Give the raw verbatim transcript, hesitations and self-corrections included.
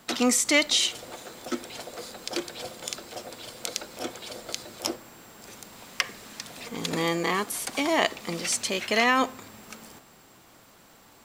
stitch. And then that's it. And just take it out.